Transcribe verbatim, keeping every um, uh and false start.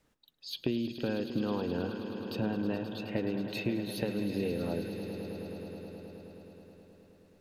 Speedbird Niner, turn left heading two seven zero.